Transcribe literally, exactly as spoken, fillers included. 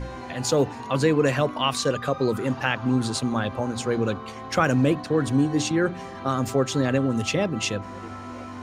And so I was able to help offset a couple of impact moves that some of my opponents were able to try to make towards me this year. Uh, unfortunately, I didn't win the championship.